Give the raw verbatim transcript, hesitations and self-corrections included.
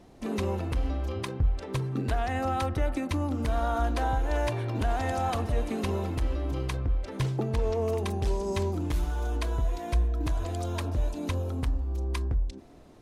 Now I'll take you go, nada, eh. Now I'll take you go. Whoa, whoa.